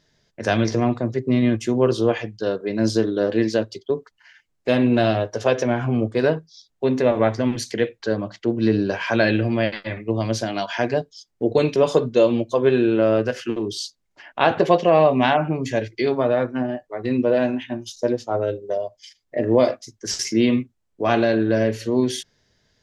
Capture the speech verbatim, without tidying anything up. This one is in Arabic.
اتعاملت معاهم، كان في اتنين يوتيوبرز، واحد آه، بينزل ريلز على التيك توك. كان آه، اتفقت معاهم وكده. كنت ببعت لهم سكريبت مكتوب للحلقة اللي هم يعملوها مثلا أو حاجة، وكنت باخد مقابل آه، ده فلوس. قعدت فترة معاهم مش عارف إيه، وبعدين بعدين بدأنا إن إحنا نختلف على ال- الوقت التسليم وعلى الفلوس.